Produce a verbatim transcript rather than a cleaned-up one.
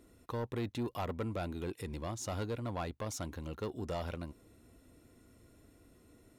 Cooperative urban ബാങ്കുകൾ എന്നിവ സഹകരണ വായ്പാ സംഘങ്ങൾക്ക് ഉദാഹരണങ്ങൾ.